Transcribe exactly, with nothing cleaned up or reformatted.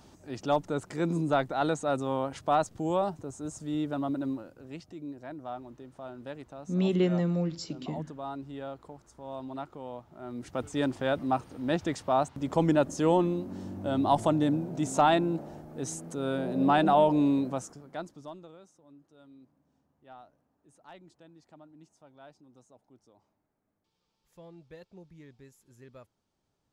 Ich glaube, das Grinsen sagt alles, also Spaß pur. Das ist wie wenn man mit einem richtigen Rennwagen, und in dem Fall ein Veritas, auf der ähm, Autobahn hier kurz vor Monaco ähm, spazieren fährt. Macht mächtig Spaß. Die Kombination ähm, auch von dem Design ist äh, in meinen Augen was ganz Besonderes und ähm, ja, ist eigenständig, kann man mit nichts vergleichen und das ist auch gut so. Von Batmobil bis Silber